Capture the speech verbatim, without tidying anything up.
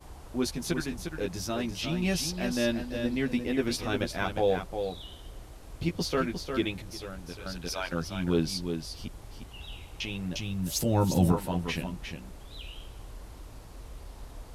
was considered, was considered a, a design, design genius, genius, and then, and then near the end of his time at Apple, Apple, people started, people started getting concerned that as a designer, designer he was he was he, he, gene, gene form, form over function. Over function.